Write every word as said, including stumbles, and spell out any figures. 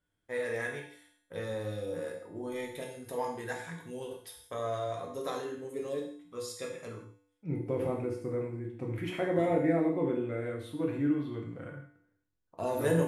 تخيل يعني. آه وكان طبعا بيضحك موت، فقضيت عليه الموفي نايت، بس كان حلو. متفق على الليسته ده نضيف. طب مفيش حاجه بقى ليها علاقه بالسوبر هيروز وال اه،